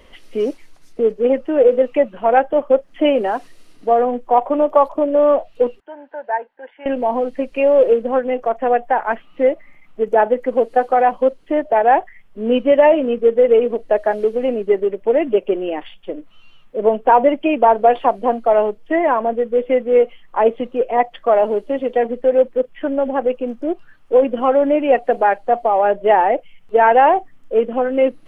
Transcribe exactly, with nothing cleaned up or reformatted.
যেহেতু এদেরকে ধরা তো হচ্ছেই না, বরং কখনো কখনো অত্যন্ত দায়িত্বশীল মহল থেকেও এই ধরনের কথাবার্তা আসছে যে যাদেরকে হত্যা করা হচ্ছে তারা নিজেরাই নিজেদের এই হত্যাকাণ্ডগুলি নিজেদের উপরে ডেকে নিয়ে আসছেন এবং তাদেরকেই বারবার সাবধান করা হচ্ছে। আমাদের দেশে যে আইসিটি অ্যাক্ট করা হয়েছে সেটার ভিতরে প্রচ্ছন্নভাবে কিন্তু ওই ধরনেরই একটা বার্তা পাওয়া যায়, যারা এই ধরনের